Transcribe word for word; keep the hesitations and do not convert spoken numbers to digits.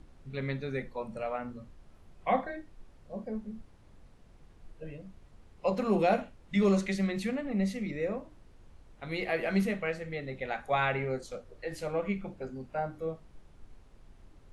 Simplemente es de contrabando. Ok, ok, ok. Está bien. Otro lugar, digo, los que se mencionan en ese video, a mí, a, a mí se me parecen bien, de que el acuario, el, zo, el zoológico, pues no tanto.